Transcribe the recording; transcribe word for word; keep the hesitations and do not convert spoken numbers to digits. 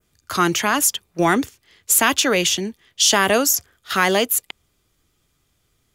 contrast, warmth, saturation, shadows, highlights,